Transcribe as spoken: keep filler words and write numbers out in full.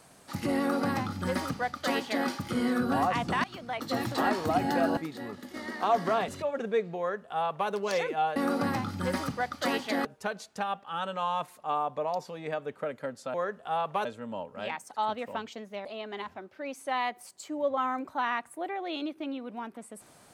This is Brooke Frazier. Awesome. I thought you'd like this one. I like that piece. All right, let's go over to the big board. Uh, by the way, uh, this is Brooke Frazier. Touch top on and off, uh, but also you have the credit card side board. Uh, by this remote, right? Yes, all Control. Of your functions there. A M and F M presets, two alarm clocks, literally anything you would want this system.